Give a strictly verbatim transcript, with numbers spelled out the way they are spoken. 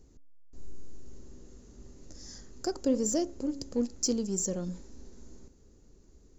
как привязать пульт пульт телевизора